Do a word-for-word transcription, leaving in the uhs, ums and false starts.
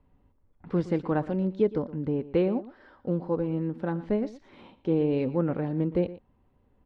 pues el corazón inquieto de Theo, un joven francés que, bueno, realmente